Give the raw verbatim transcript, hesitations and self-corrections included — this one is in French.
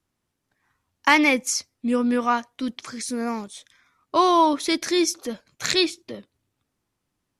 Annette murmura toute frissonnante: — Oh! c'est triste, triste !